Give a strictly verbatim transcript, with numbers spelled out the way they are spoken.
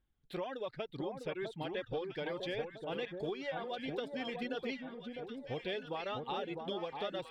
ત્રણ વખત room service માટે ફોન કર્યો છે અને કોઈએ આવવાની તસ્દી લીધી નથી. હોટેલ દ્વારા આ રીતનું વર્તન